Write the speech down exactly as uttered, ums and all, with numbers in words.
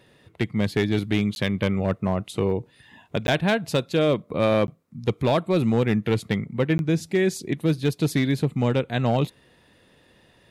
messages being sent and whatnot. So uh, that had such a uh, the plot was more interesting. But in this case, it was just a series of murder, and also